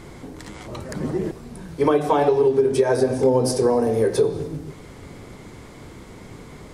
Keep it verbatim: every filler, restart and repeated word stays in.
You might find a little bit of jazz influence thrown in here too.